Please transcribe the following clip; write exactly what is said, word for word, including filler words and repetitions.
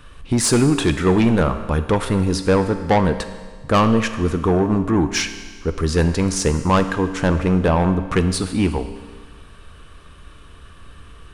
He saluted Rowena by doffing his velvet bonnet, garnished with a golden brooch, representing Saint Michael trampling down the Prince of Evil.